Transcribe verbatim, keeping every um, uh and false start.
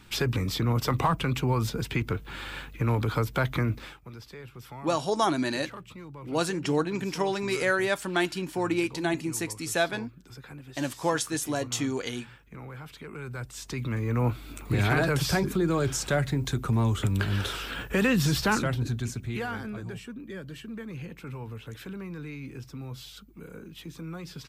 siblings. You know, it's important to us as people, you know, because back in when the state was formed... Well, hold on a minute. Wasn't Jordan controlling the area from nineteen forty-eight to nineteen sixty-seven? And of course this led to a... You know, we have to get rid of that stigma, you know. We yeah, can't have thankfully though it's starting to come out and, and it is it's starting, starting to disappear. Yeah, and there shouldn't yeah there shouldn't be any hatred over it. Like Philomena Lee is the most uh, she's the nicest